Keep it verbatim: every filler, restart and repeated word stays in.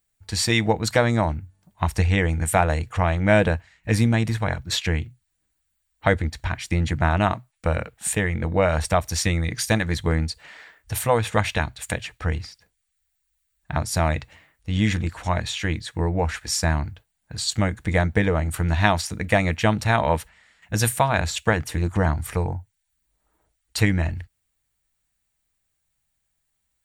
to see what was going on after hearing the valet crying murder as he made his way up the street. Hoping to patch the injured man up, but fearing the worst after seeing the extent of his wounds, the florist rushed out to fetch a priest. Outside, the usually quiet streets were awash with sound, as smoke began billowing from the house that the gang had jumped out of as a fire spread through the ground floor. Two men